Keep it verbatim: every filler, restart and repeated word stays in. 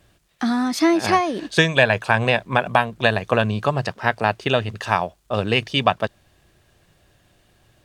อ่าใช่ๆซึ่งหลายๆครั้งเนี่ยมันบางหลายๆกรณีก็มาจากภาครัฐที่เราเห็นข่าวเอ่อเลขที่บัตรประ